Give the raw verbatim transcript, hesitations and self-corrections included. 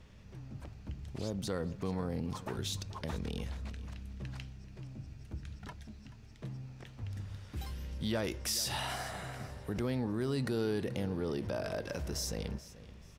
Webs are a boomerang's worst enemy. Yikes. We're doing really good and really bad at the same